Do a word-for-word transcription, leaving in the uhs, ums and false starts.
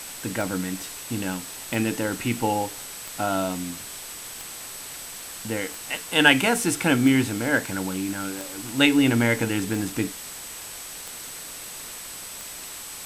the government, you know, and that there are people um, there. And I guess this kind of mirrors America in a way, you know. Lately in America, there's been this big